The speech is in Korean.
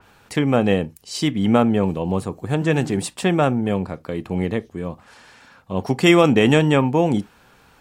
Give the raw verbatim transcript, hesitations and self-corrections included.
이틀 만에 십이만 명 넘어섰고 현재는 지금 십칠만 명 가까이 동일했고요. 어, 국회의원 내년 연봉